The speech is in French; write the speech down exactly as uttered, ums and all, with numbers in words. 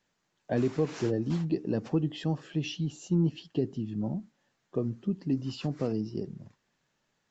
À l'époque de la Ligue, la production fléchit significativement, comme toute l'édition parisienne.